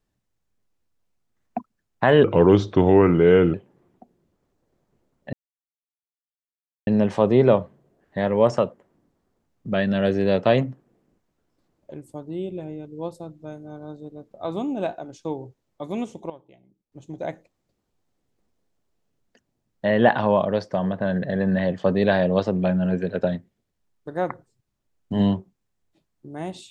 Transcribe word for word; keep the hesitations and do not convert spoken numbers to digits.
هل أرسطو هو اللي قال. إن الفضيلة هي الوسط بين رذيلتين؟ الفضيلة هي الوسط بين الرذيلتين، أظن لأ مش هو. أظن سقراط يعني، مش متأكد. آه لا، هو أرسطو عامة اللي قال إن هي الفضيلة هي الوسط بين الرذيلتين. بجد؟ مم. ماشي.